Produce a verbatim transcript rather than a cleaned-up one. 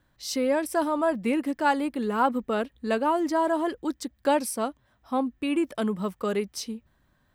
शेयरसँ हमर दीर्घकालिक लाभ पर लगाओल जा रहल उच्च करसँ हम पीड़ित अनुभव करैत छी।